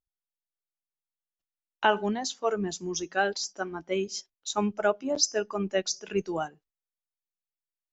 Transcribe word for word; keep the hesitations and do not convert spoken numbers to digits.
Algunes formes musicals, tanmateix, són pròpies del context ritual.